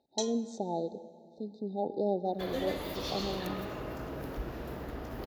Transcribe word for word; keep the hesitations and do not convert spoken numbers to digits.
Helen sighed, thinking how ill that had looked on her own.